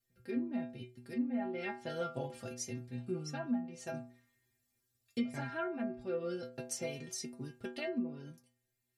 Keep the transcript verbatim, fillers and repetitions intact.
begynde med at bede, begynde med at lære fadervor for eksempel. Mm. Så er man ligesom, så har man prøvet at tale til Gud på den måde.